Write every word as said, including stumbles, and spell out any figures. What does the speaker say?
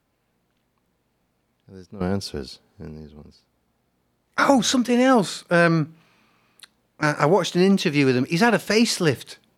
There's no answers in these ones. Oh, something else. Um, I, I watched an interview with him. He's had a facelift.